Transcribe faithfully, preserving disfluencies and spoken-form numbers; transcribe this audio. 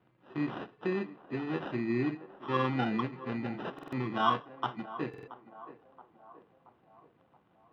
for a moment and then move out.